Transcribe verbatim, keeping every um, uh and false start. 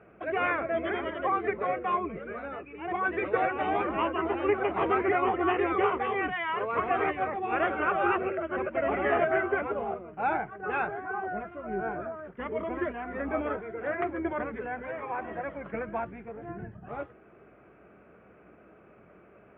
कौन सी tone down कौन सी tone down police प्रशासन के लिए बना रहे हो क्या? अरे क्या बोल रहे हो मुझे? डंडे मारो डंडे मारो मुझे। कोई गलत बात नहीं कर रहे।